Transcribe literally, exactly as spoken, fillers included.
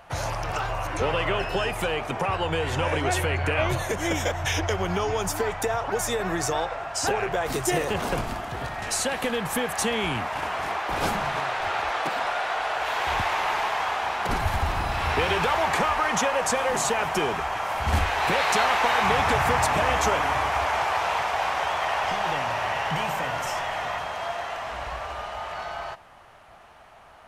Well, they go play fake. The problem is nobody was faked out. And when no one's faked out, what's the end result? Quarterback gets hit. Second and fifteen. Into double coverage, and it's intercepted. Picked up by Minkah Fitzpatrick. Holding defense.